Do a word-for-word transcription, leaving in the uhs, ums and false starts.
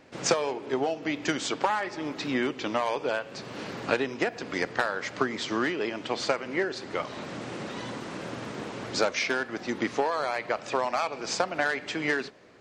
So it won't be too surprising to you to know that I didn't get to be a parish priest really until seven years ago. As I've shared with you before, I got thrown out of the seminary two years